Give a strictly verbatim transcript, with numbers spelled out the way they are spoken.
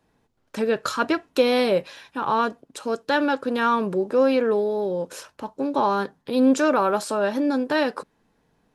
되게 가볍게, 그냥, 아, 저 때문에 그냥 목요일로 바꾼 거인 줄 알았어야 했는데,